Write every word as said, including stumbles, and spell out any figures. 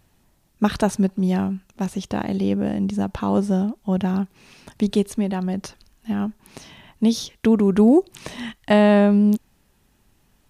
macht das mit mir, was ich da erlebe in dieser Pause, oder wie geht's mir damit? Ja, nicht du, du, du. Ähm,